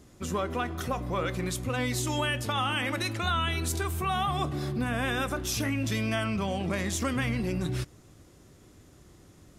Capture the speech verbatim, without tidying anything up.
Work like clockwork in this place where time declines to flow, never changing and always remaining.